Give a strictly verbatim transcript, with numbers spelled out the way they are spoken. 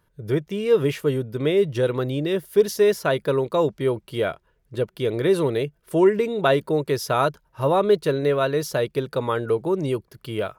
द्वितीय विश्व युद्ध में जर्मनी ने फिर से साइकिलों का उपयोग किया, जबकि अंग्रेज़ों ने फ़ोल्डिंग बाइकों के साथ हवा में चलने वाले साइकिल कमांडो को नियुक्त किया।